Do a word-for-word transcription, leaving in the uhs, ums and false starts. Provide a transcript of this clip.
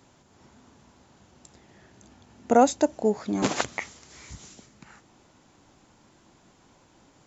просто кухня